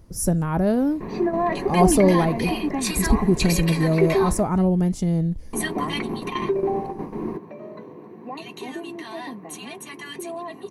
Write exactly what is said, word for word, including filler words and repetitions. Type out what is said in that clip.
Sonata. Also, like, these people who chant in the yo-yo. Also, honorable mention.